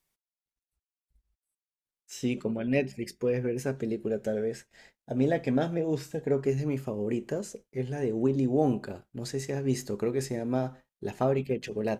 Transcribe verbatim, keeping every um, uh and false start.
Sí, como en Netflix puedes ver esa película tal vez. A mí la que más me gusta, creo que es de mis favoritas, es la de Willy Wonka. No sé si has visto, creo que se llama La fábrica de chocolate.